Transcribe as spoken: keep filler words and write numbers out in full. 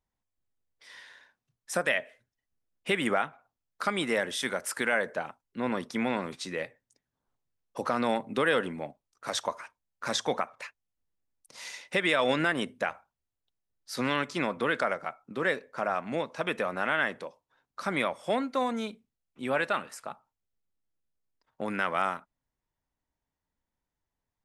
さて、蛇は神である主が作られた野の生き物のうちで、他のどれよりも賢か、賢かった。蛇は女に言った。その木のどれからか、どれからも食べてはならないと、神は本当に言われたのですか？女は、